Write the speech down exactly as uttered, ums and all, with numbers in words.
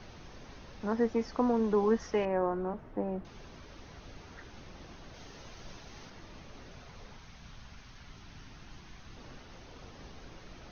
No sé si es como un dulce o no sé.